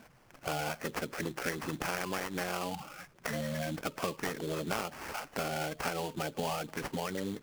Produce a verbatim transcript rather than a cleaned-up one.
Uh, it's a pretty crazy time right now, and appropriately enough, the title of my blog this morning